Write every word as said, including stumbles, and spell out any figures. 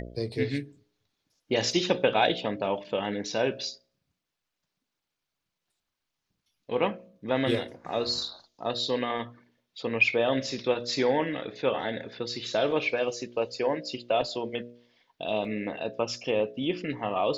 denke ich. Mhm. Ja, sicher bereichernd auch für einen selbst, oder? Wenn Ja, man aus, aus so einer, so einer schweren Situation, für ein, für sich selber schwere Situation, sich da so mit ähm, etwas Kreativen heraus